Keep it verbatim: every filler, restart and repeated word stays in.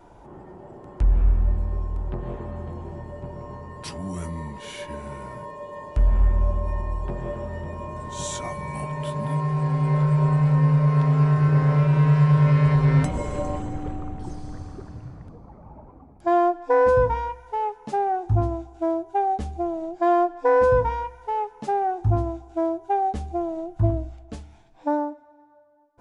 Czułem się samotny.